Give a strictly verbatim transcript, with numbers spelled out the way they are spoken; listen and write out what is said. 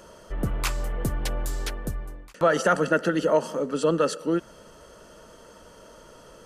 Aber ich darf euch natürlich auch besonders grüßen.